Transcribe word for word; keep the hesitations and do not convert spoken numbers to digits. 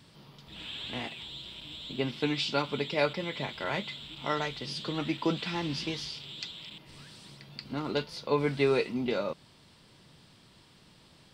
Uh, you can finish it off with a cow counter attack, alright? Alright, this is gonna be good times, yes. Now let's overdo it and go.